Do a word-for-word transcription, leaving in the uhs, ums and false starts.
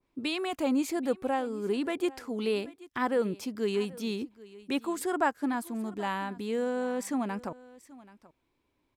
बे मेथाइनि सोदोबफोरा ओरैबादि थौले आरो ओंथि गैयै दि बेखौ सोरबा खोनासङोब्ला बेयो सोमोनांथाव।